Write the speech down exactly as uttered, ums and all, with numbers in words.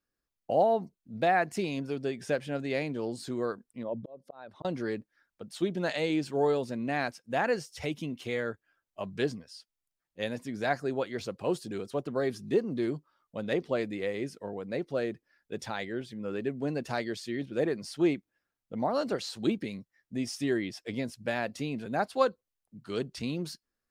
all bad teams, with the exception of the Angels, who are, you know, above five hundred, but sweeping the A's, Royals, and Nats, that is taking care of business. And it's exactly what you're supposed to do. It's what the Braves didn't do when they played the A's or when they played the Tigers, even though they did win the Tigers series, but they didn't sweep. The Marlins are sweeping these series against bad teams, and that's what good teams